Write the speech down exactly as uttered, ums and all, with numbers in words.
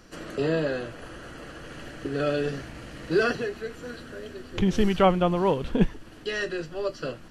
Yeah. Lol. Lol, it looks so strange. Can you see me driving down the road? Yeah, there's water.